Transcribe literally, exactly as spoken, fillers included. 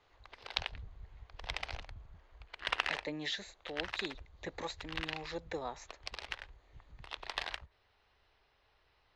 Это не жестокий, ты просто меня уже даст.